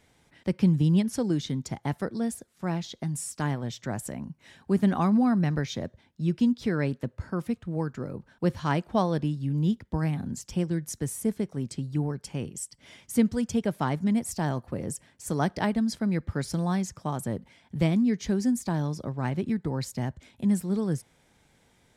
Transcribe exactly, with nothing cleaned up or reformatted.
the convenient solution to effortless, fresh, and stylish dressing. With an Armoire membership, you can curate the perfect wardrobe with high-quality, unique brands tailored specifically to your taste. Simply take a five-minute style quiz, select items from your personalized closet, then your chosen styles arrive at your doorstep in as little as